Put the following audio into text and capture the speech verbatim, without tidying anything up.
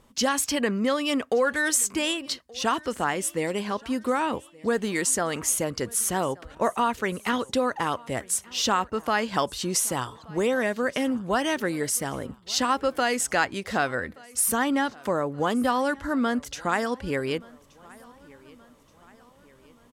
Just hit a million orders stage? Shopify's there to help you grow. Whether you're selling scented soap or offering outdoor outfits, Shopify helps you sell. Wherever and whatever you're selling, Shopify's got you covered. Sign up for a one dollar per month trial period